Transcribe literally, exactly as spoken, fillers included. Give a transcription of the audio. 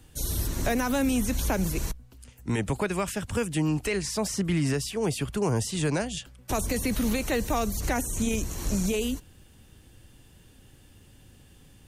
Un avant-midi pour samedi. Mais pourquoi devoir faire preuve d'une telle sensibilisation et surtout à un si jeune âge? Parce que c'est prouvé que le port du casque y est.